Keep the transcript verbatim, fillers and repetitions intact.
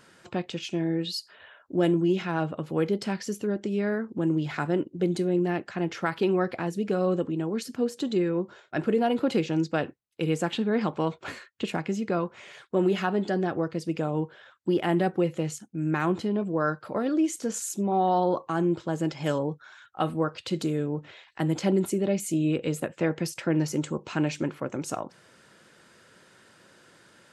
Practitioners, when we have avoided taxes throughout the year, when we haven't been doing that kind of tracking work as we go that we know we're supposed to do, I'm putting that in quotations, but it is actually very helpful to track as you go. When we haven't done that work as we go, we end up with this mountain of work, or at least a small, unpleasant hill of work to do. And the tendency that I see is that therapists turn this into a punishment for themselves.